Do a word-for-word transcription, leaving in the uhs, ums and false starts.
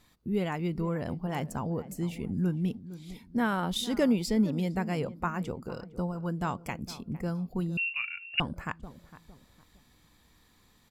越来越多人会来找我咨询论命。那十个女生里面大概有八九个都会问到感情跟婚姻状态。